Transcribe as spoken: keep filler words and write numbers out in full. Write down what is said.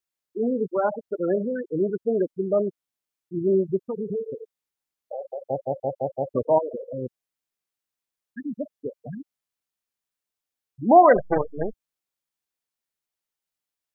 any of the graphics that are in here, any of the things that's been done using this presentation, also all of it. Pretty good shit, right? More importantly,